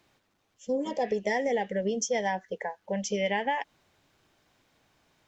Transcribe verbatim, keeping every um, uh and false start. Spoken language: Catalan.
Fou la capital de la província d'Àfrica, considerada